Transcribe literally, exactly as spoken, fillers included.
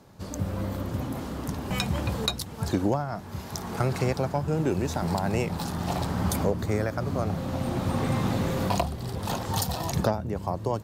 ถือว่าทั้งเค้กแล้วก็เครื่องดื่มที่สั่งมานี่โอเคเลยครับทุกคนก็เดี๋ยวขอตัว